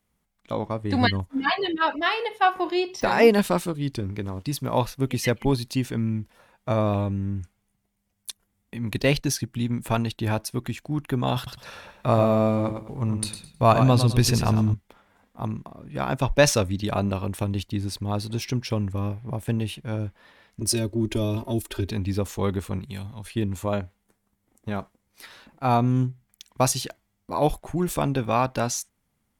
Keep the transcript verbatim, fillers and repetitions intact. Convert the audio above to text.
Laura Du meinst Wegener. meine, Ma- meine Favoritin? Deine Favoritin, genau. Die ist mir auch wirklich sehr positiv im, ähm, im Gedächtnis geblieben, fand ich. Die hat es wirklich gut gemacht äh, und war immer so ein bisschen am, am, ja, einfach besser wie die anderen, fand ich dieses Mal. Also das stimmt schon, war, war finde ich, äh, ein sehr guter Auftritt in dieser Folge von ihr, auf jeden Fall. Ja. Ähm, was ich auch cool fand, war, dass